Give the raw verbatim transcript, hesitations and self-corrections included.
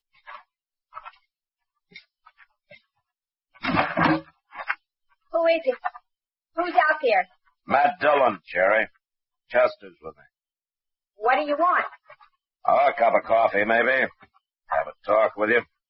Who is it? Who's out there? Matt Dillon, Jerry. Chester's with me. What do you want? Oh, a cup of coffee, maybe. Have a talk with you.